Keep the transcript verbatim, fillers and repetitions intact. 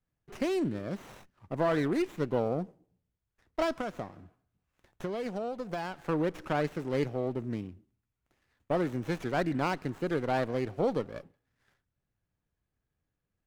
attain this. I've already reached the goal, but I press on to lay hold of that for which Christ has laid hold of me. Brothers and sisters, I do not consider that I have laid hold of it.